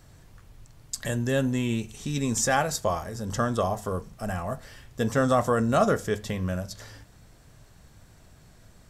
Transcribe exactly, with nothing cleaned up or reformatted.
and then the heating satisfies and turns off for an hour, then turns on for another fifteen minutes.